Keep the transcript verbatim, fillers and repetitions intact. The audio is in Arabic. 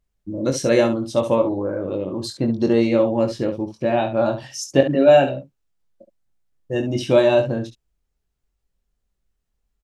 أنا لسه راجع من سفر و... واسكندرية ومصيف وبتاع، فاستني بقى. استني شوية عشان-